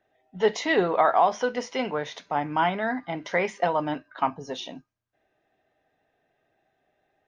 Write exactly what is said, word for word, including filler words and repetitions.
The two are also distinguished by minor and trace element composition.